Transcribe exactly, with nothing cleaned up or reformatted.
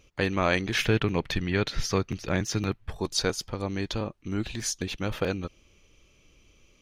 Einmal eingestellt und optimiert, sollten einzelne Prozessparameter möglichst nicht mehr verändert werden.